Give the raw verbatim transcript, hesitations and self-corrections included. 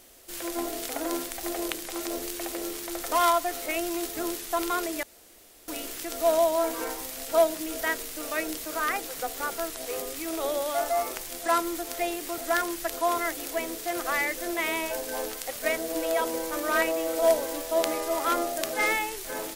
Father came into some money a week ago, told me that to learn to ride was the proper thing, you know. From the stables round the corner he went and hired a nag, addressed me up some riding clothes and told me to hunt the stag.